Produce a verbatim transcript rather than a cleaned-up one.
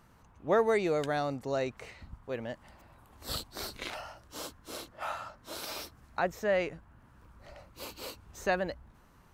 Where were you around, like, wait a minute. I'd say seven,